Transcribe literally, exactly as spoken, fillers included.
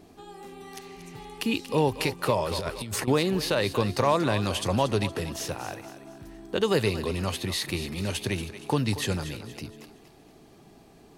Chi o che cosa influenza e controlla il nostro modo di pensare? Da dove vengono i nostri schemi, i nostri condizionamenti?